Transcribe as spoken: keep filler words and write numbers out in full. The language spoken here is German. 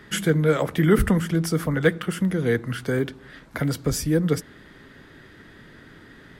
Umstände auf die Lüftungsschlitze von elektrischen Geräten stellt, kann es passieren, dass